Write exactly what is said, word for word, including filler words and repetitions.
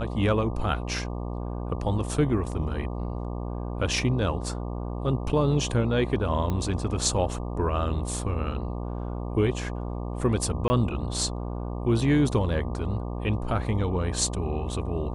yellow patch upon the figure of the maiden as she knelt and plunged her naked arms into the soft brown fern, which, from its abundance, was used on Egdon in packing away stores of all